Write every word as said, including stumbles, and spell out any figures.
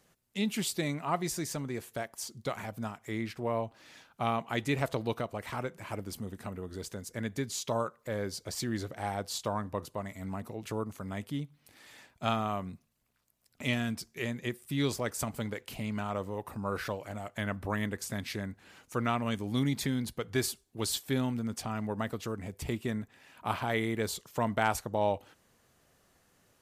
interesting. Obviously, some of the effects have not aged well. Um, I did have to look up, like, how did how did this movie come to existence? And it did start as a series of ads starring Bugs Bunny and Michael Jordan for Nike. Um, and and it feels like something that came out of a commercial and a, and a brand extension for not only the Looney Tunes, but this was filmed in the time where Michael Jordan had taken a hiatus from basketball